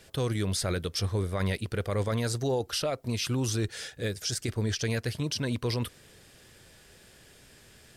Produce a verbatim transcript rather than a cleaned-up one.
laboratorium, salę do przechowywania i preparowania zwłok, szatnie, śluzy, wszystkie pomieszczenia techniczne i porządku.